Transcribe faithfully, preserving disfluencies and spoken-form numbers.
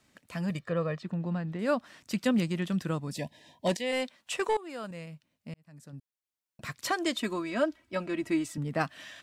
당을 이끌어갈지 궁금한데요. 직접 얘기를 좀 들어보죠. 어제 최고위원회 당선 박찬대 최고위원 연결이 돼 있습니다.